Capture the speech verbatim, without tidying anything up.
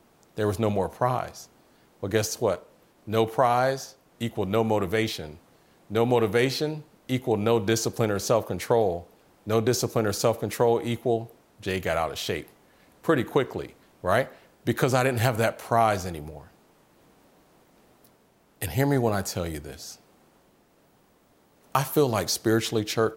there was no more prize. Well, guess what? No prize equaled no motivation. No motivation equaled no discipline or self-control. No discipline or self-control equal Jay got out of shape pretty quickly, right? Because I didn't have that prize anymore. And hear me when I tell you this. I feel like spiritually, church,